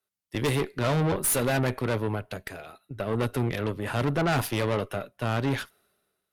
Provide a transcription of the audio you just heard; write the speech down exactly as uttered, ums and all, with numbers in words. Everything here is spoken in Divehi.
ތިބެހި ޤައުމު ސަލާމަތްކުރެވުމަށްޓަކައި ދައުލަތުން އެޅުވި ހަރުދަނާ ފިޔަވަޅުތައް ތާރީޚު